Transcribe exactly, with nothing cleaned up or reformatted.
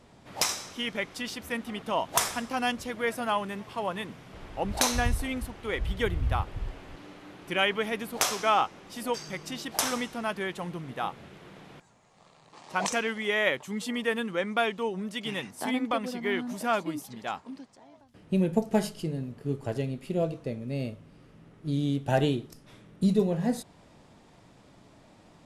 키 백칠십 센티미터, 탄탄한 체구에서 나오는 파워는 엄청난 스윙 속도의 비결입니다. 드라이브 헤드 속도가 시속 백칠십 킬로미터나 될 정도입니다. 장타를 위해 중심이 되는 왼발도 움직이는 스윙 방식을 구사하고 있습니다. 힘을 폭발시키는 그 과정이 필요하기 때문에 이 발이 이동을 할 수